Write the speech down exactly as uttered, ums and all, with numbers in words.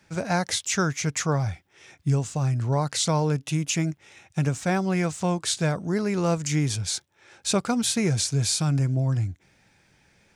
Give Acts Church a try. You'll find rock-solid teaching and a family of folks that really love Jesus. So come see us this Sunday morning.